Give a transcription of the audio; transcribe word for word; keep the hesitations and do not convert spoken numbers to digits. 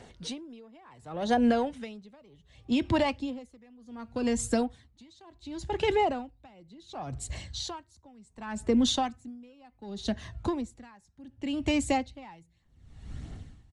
de mil reais. A loja não vende varejo. E por aqui recebemos uma coleção de shortinhos, porque verão pede shorts. Shorts com strass, temos shorts meia coxa com strass por trinta e sete reais.